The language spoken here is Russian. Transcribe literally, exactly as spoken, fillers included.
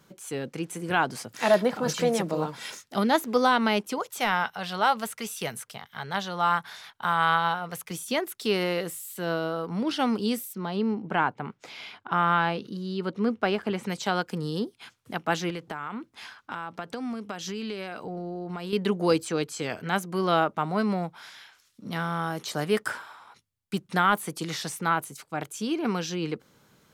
тридцать градусов. А родных в Москве не было? У нас была моя тетя, жила в Воскресенске. Она жила а, в Воскресенске с мужем и с моим братом. А, и вот мы поехали сначала к ней, пожили там, а потом мы пожили у моей другой тети. Нас было, по-моему, человек пятнадцать или шестнадцать в квартире мы жили.